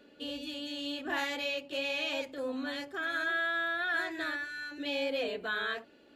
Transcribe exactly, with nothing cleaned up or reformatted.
जी भर के तुम खाना मेरे बाकी